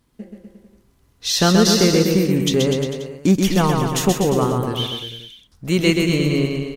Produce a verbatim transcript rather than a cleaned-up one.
Şanı şerefi yüce, ikramı çok olandır. Dilediğini